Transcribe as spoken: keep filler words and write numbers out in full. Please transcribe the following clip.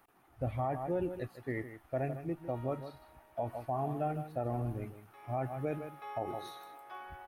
The Hartwell estate currently covers of farmland surrounding Hartwell House.